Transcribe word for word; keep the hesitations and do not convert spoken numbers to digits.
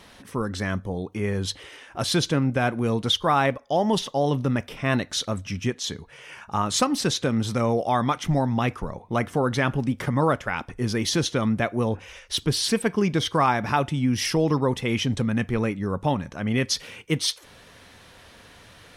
for example, is a system that will describe almost all of the mechanics of jiu-jitsu. Uh, some systems, though, are much more micro. Like, for example, the Kimura trap is a system that will specifically describe how to use shoulder rotation to manipulate your opponent. I mean, it's it's